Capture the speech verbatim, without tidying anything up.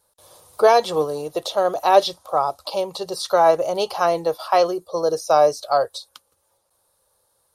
Gradually, the term agitprop came to describe any kind of highly politicized art.